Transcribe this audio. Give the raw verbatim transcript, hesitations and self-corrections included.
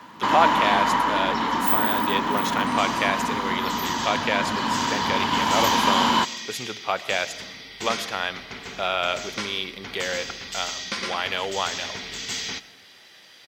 The podcast, uh, you can find it, Lunchtime Podcast, anywhere you listen to your podcast. But this is Dan Cuddy. I'm not on the phone. Listen to the podcast, Lunchtime, uh, with me and Garrett. Um, wino, wino.